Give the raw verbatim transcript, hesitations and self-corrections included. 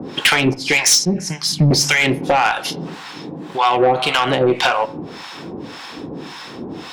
between strings six and strings three and five while rocking on the A pedal.